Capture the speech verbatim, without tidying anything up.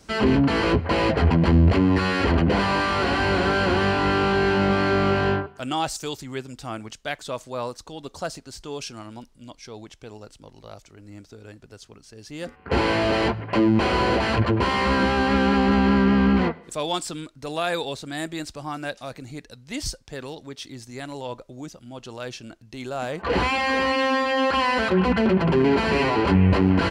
A nice filthy rhythm tone which backs off well. It's called the classic distortion, and I'm not, not sure which pedal that's modelled after in the M thirteen, but that's what it says here. If I want some delay or some ambience behind that, I can hit this pedal, which is the analog with modulation delay.